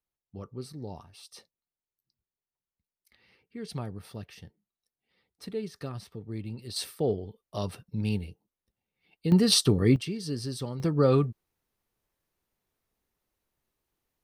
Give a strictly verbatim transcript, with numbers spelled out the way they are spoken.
what was lost. Here's my reflection. Today's gospel reading is full of meaning. In this story, Jesus is on the road